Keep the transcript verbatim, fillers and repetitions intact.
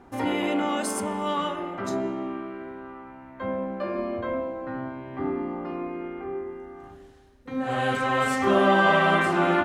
Let us go